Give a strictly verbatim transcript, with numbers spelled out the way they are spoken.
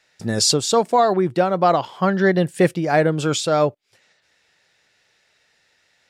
So, so far we've done about one hundred fifty items or so.